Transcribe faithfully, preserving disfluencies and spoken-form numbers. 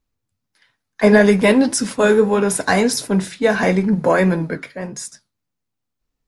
Einer Legende zufolge wurde es einst von vier heiligen Bäumen begrenzt.